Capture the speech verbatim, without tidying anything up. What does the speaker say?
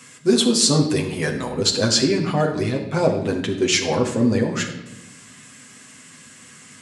This was something he had noticed as he and Hartley had paddled into the shore from the ocean.